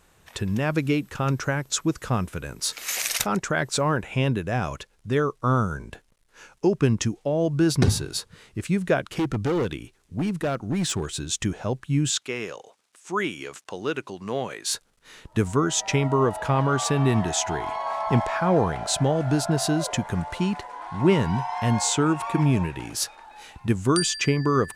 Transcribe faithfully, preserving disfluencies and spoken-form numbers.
To navigate contracts with confidence. Contracts aren't handed out, they're earned. Open to all businesses. If you've got capability, we've got resources to help you scale, free of political noise. Diverse Chamber of Commerce and Industry, empowering small businesses to compete, win, and serve communities. Diverse Chamber of